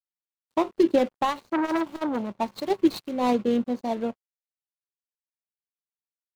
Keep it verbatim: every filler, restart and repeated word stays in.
خب دیگه بحث منم همونه، پس چرا هیچکی ندیده این پسر رو